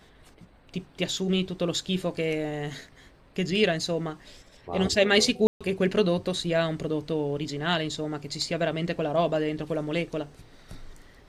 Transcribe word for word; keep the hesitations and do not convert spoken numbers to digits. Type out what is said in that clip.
ti, ti assumi tutto lo schifo che, che gira, insomma, e non sei mai sicuro che quel prodotto sia un prodotto originale, insomma, che ci sia veramente quella roba dentro, quella molecola.